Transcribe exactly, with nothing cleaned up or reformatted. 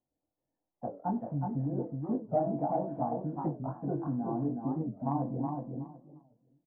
Das anschließende vierteilige Ausscheiden im Achtelfinale gegen Italien.